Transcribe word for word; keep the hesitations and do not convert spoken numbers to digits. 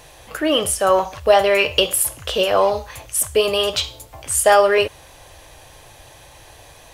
greens. So whether it's kale, spinach, celery,